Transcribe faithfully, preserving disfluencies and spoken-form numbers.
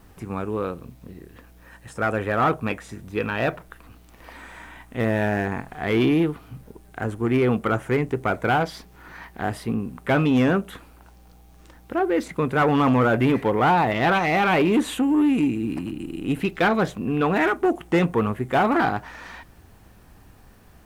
tive uma rua, estrada geral, como é que se dizia na época. É, aí as gurias iam para frente e para trás, assim, caminhando, para ver se encontrava um namoradinho por lá. Era, era isso e, e ficava, não era pouco tempo, não ficava...